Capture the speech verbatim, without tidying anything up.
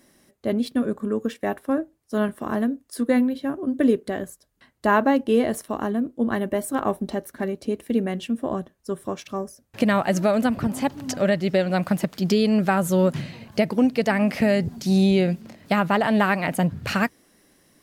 der nicht nur ökologisch wertvoll, sondern vor allem zugänglicher und belebter ist. Dabei gehe es vor allem um eine bessere Aufenthaltsqualität für die Menschen vor Ort, so Frau Strauß. Genau, also bei unserem Konzept oder die, bei unserem Konzept Ideen war so der Grundgedanke, die ja, Wallanlagen als ein Park